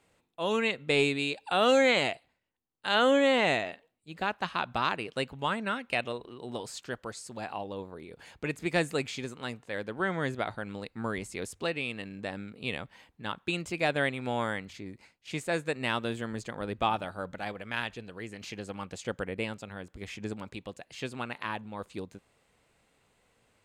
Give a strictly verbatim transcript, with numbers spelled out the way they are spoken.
Own it, baby. Own it. Own it. You got the hot body. Like, why not get a, a little stripper sweat all over you? But it's because, like, she doesn't like there the rumors about her and Mauricio splitting and them, you know, not being together anymore. And she she says that now those rumors don't really bother her. But I would imagine the reason she doesn't want the stripper to dance on her is because she doesn't want people to, she doesn't want to add more fuel to